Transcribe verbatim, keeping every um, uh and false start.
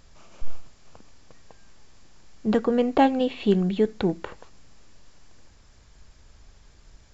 документальный фильм ютуб